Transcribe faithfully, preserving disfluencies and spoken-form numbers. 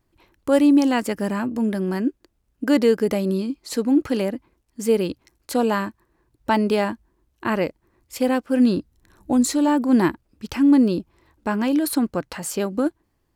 परिमेलाझगरआ बुंदोंमोन, गोदो गोदायनि सुबुंफोलेर जेरै च'ला, पान्ड्या आरो चेराफोरनि अनसुला गुना बिथांमोननि बाङाइल' सम्फद थासेयावबो